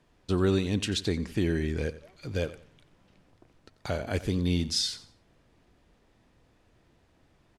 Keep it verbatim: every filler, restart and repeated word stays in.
It's a really interesting theory that that I, I think needs